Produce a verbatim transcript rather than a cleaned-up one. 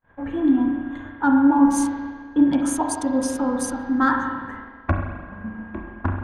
opinion, a most inexhaustible source of magic.